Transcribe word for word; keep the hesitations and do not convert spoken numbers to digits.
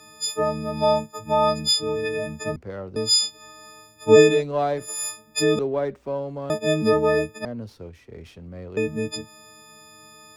Compare the leading life to the white foam on and association may lead